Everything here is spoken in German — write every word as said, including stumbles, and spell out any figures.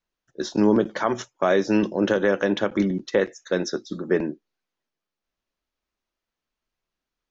ist nur mit Kampfpreisen unter der Rentabilitätsgrenze zu gewinnen.